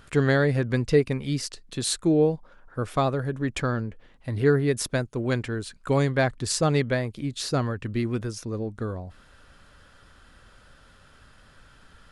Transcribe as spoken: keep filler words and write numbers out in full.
After Mary had been taken east to school, her father had returned, and here he had spent the winters, going back to Sunnybank each summer to be with his little girl.